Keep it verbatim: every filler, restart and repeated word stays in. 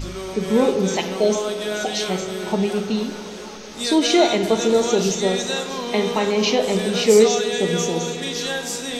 to grow in sectors such as community, social and personal services, and financial and insurance services.